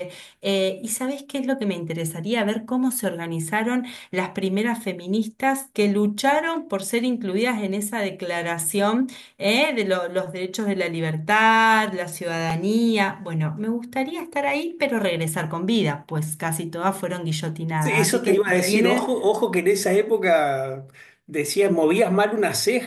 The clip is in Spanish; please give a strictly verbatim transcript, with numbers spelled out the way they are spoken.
Eh, ¿y sabes qué es lo que me interesaría ver cómo se organizaron las primeras feministas que lucharon por ser incluidas en esa declaración, eh, de lo- los derechos de la libertad, la ciudadanía? Bueno, me gustaría estar ahí, pero regresar con vida, pues casi todas fueron Sí, guillotinadas. Así eso te que iba a me decir, viene. ojo, ojo que en esa época decías, movías mal una ceja